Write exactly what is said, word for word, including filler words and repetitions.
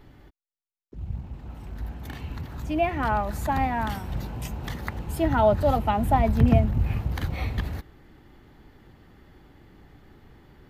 今天好晒啊！幸好我做了防晒，今天。